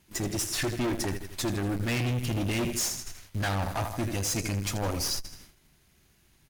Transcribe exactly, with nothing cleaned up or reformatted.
to distribute it to the remaining candidates now after their second choice.